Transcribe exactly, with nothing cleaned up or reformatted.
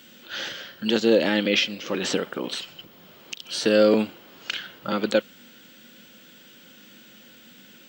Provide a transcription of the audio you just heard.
and just the animation for the circles. So uh, with that